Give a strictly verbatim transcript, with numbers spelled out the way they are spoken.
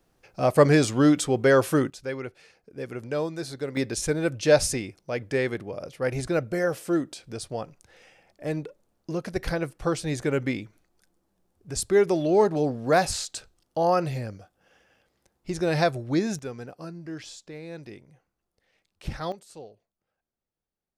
uh, from his roots will bear fruit. They would have they would have known this is going to be a descendant of Jesse, like David was, right? He's going to bear fruit, this one. And look at the kind of person he's going to be. The Spirit of the Lord will rest on him. He's going to have wisdom and understanding, counsel